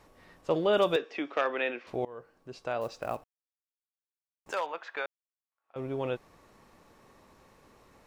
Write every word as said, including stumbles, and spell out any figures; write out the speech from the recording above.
It's a little bit too carbonated for this style of stout. Still looks good. I do want to